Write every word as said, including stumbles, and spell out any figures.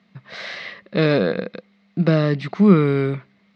Heu, bah, du coup, heu